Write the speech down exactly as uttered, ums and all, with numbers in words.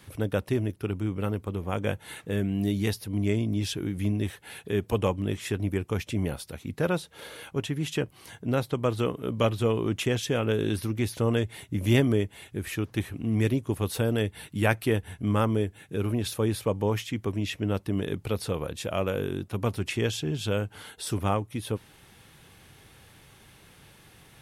negatywnych, które były brane pod uwagę, jest mniej niż w innych podobnych średniej wielkości miastach. I teraz oczywiście nas to bardzo, bardzo cieszy, ale z drugiej strony wiemy wśród tych mierników oceny, jakie mamy również swoje słabości i powinniśmy nad tym pracować. Ale to bardzo cieszy, że Suwałki są